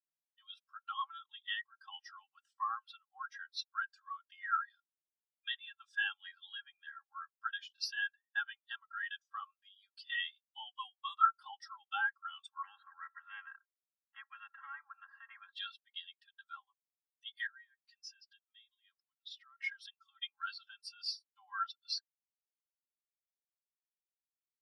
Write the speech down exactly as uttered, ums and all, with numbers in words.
It was predominantly agricultural, with farms and orchards spread throughout the area. Many of the families living there were of British descent, having emigrated from the U K, although other cultural backgrounds were also represented. It was a time when the city was just beginning to develop. The area consisted mainly of wooden structures, including residences, stores,